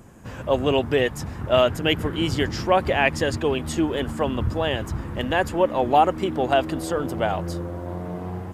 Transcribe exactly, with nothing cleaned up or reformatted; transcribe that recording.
a little bit uh, to make for easier truck access going to and from the plant. And that's what a lot of people have concerns about.